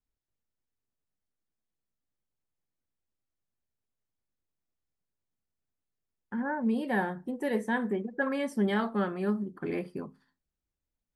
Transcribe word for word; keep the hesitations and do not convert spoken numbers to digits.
Ah, mira, qué interesante. Yo también he soñado con amigos del colegio.